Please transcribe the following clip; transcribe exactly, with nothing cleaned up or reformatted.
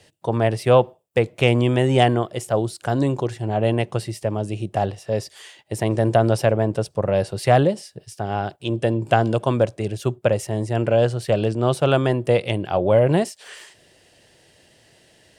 comercio pequeño y mediano está buscando incursionar en ecosistemas digitales. Es, está intentando hacer ventas por redes sociales, está intentando convertir su presencia en redes sociales no solamente en awareness,